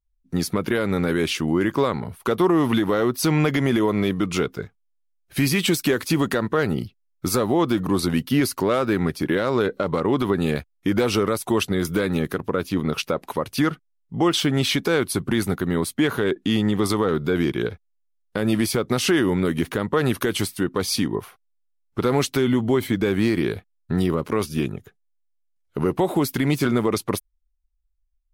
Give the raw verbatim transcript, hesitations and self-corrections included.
несмотря на навязчивую рекламу, в которую вливаются многомиллионные бюджеты. Физические активы компаний – заводы, грузовики, склады, материалы, оборудование и даже роскошные здания корпоративных штаб-квартир больше не считаются признаками успеха и не вызывают доверия. Они висят на шее у многих компаний в качестве пассивов. Потому что любовь и доверие – не вопрос денег. В эпоху стремительного распространения